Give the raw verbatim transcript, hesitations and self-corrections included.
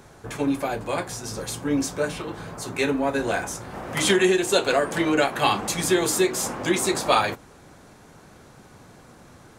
twenty-five bucks. This is our spring special, so get them while they last. Be sure to hit us up at art primo dot com, two zero six, three six five